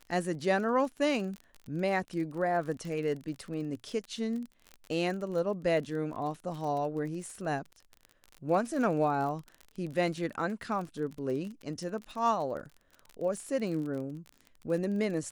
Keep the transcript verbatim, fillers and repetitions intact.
As a general thing, Matthew gravitated between the kitchen and the little bedroom off the hall where he slept. Once in a while, he ventured uncomfortably into the parlor or sitting room when the minister